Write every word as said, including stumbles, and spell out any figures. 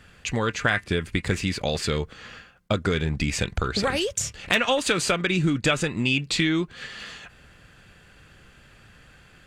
more attractive because he's also a good and decent person. Right? And also somebody who doesn't need to